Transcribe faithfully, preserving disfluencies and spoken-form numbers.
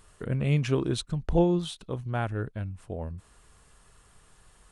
An angel is composed of matter and form.